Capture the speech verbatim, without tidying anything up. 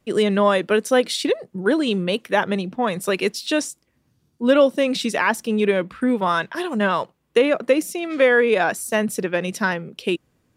completely annoyed, but it's like, she didn't really make that many points. Like, it's just little things she's asking you to improve on. I don't know. They they seem very uh, sensitive anytime Kate